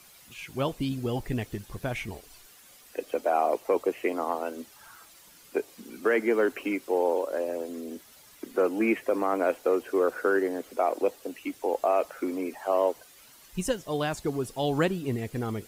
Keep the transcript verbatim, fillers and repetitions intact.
wealthy, well-connected professionals. It's about focusing on the regular people and the least among us, those who are hurting. It's about lifting people up who need help. He says Alaska was already in economic